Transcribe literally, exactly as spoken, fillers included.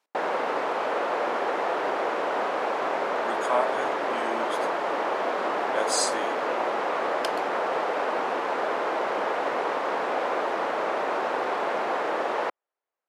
Ricotta used S C.